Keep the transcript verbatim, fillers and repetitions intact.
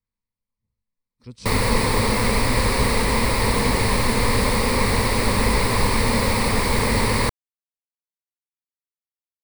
그렇죠.